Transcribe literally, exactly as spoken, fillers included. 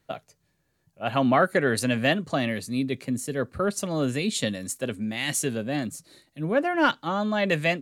About how marketers and event planners need to consider personalization instead of massive events, and whether or not online event